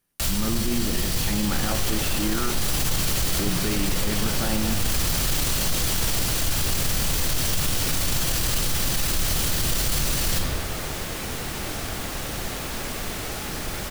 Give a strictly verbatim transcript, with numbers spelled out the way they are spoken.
movie that has came out this year would be everything